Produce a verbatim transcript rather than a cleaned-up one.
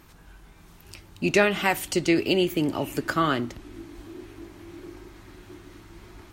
You don't have to do anything of the kind.